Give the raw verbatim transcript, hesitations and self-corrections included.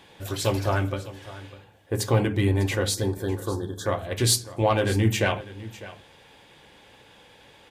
for some time, but it's going to be an interesting thing for me to try. I just wanted a new challenge.